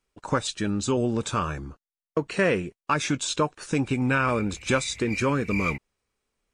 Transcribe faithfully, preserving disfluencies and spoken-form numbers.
questions all the time. Okay, I should stop thinking now and just enjoy the moment.